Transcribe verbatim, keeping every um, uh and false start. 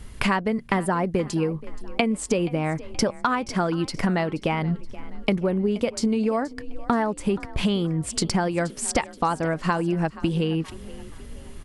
Cabin as I bid you, and stay there till I tell you to come out again. And when we get to New York, I'll take pains to tell your stepfather of how you have behaved.